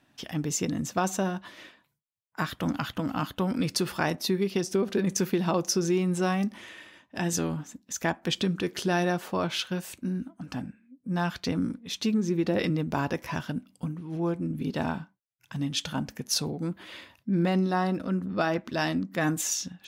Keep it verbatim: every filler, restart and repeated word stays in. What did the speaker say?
ein bisschen ins Wasser. Achtung, Achtung, Achtung, nicht zu freizügig, es durfte nicht zu viel Haut zu sehen sein. Also es gab bestimmte Kleidervorschriften und dann nach dem stiegen sie wieder in den Badekarren und wurden wieder an den Strand gezogen. Männlein und Weiblein ganz